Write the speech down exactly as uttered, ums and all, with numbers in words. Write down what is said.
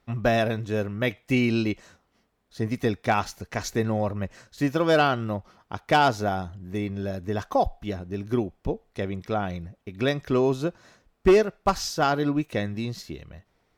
Berenger, McTilly, sentite il cast, cast enorme, si troveranno a casa del, della coppia del gruppo, Kevin Kline e Glenn Close, per passare il weekend insieme.